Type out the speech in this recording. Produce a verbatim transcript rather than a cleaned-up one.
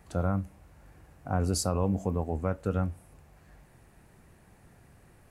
محترم، عرض سلام و خدا قوت دارم.